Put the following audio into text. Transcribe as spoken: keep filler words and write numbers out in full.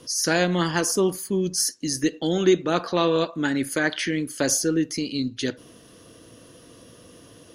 Sayama Hasselt Foods is the only baklava manufacturing facility in Japan.